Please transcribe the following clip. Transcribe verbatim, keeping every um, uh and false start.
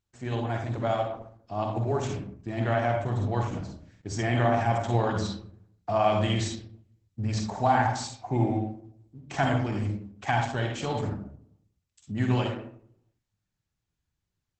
feel when I think about uh, abortion, the anger I have towards abortionists. It's the anger I have towards uh, these, these quacks who chemically castrate children, mutilate.